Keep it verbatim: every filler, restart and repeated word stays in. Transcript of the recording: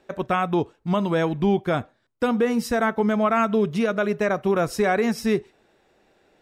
deputado Manuel Duca. Também será comemorado o Dia da Literatura Cearense